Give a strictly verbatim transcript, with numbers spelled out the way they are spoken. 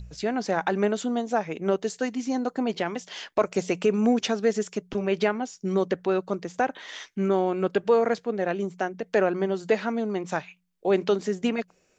O sea, al menos un mensaje. No te estoy diciendo que me llames porque sé que muchas veces que tú me llamas no te puedo contestar, no, no te puedo responder al instante, pero al menos déjame un mensaje. O entonces dime.